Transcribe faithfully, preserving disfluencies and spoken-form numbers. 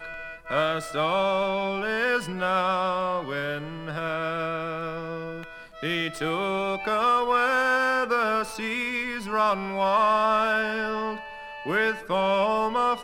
Her soul is now in hell. He took her where the seas run wild, with foam of